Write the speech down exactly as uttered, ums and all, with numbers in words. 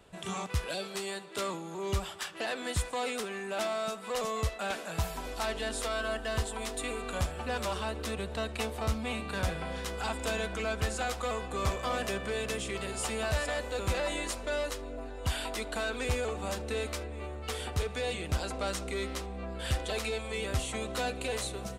Let me into, let me spoil you with love, oh, uh, uh. I just wanna dance with you, girl. Let my heart do the talking for me, girl. After the club, there's a go-go. On the bed, she didn't see us. I the girl you spent, you call me overtake. Baby, you not pass cake. Just give me a sugar case, so